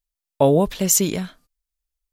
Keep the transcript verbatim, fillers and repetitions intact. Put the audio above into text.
Overplacere.